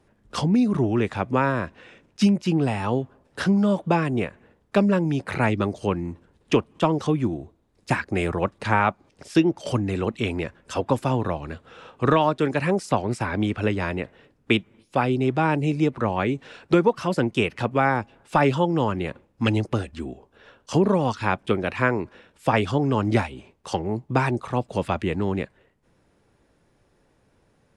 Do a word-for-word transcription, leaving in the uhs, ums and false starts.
เขาไม่รู้เลยครับว่าจริงๆแล้วข้างนอกบ้านเนี่ยกำลังมีใครบางคนจดจ้องเขาอยู่จากในรถครับซึ่งคนในรถเองเนี่ยเขาก็เฝ้ารอนะรอจนกระทั่งสองสามีภรรยาเนี่ยปิดไฟในบ้านให้เรียบร้อยโดยพวกเขาสังเกตครับว่าไฟห้องนอนเนี่ยมันยังเปิดอยู่เขารอครับจนกระทั่งไฟห้องนอนใหญ่ของบ้านครอบครัวฟาเบียโนเนี่ย